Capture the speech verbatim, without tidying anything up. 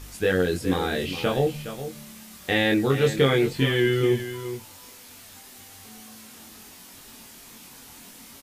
So there is my shovel. And we're just going to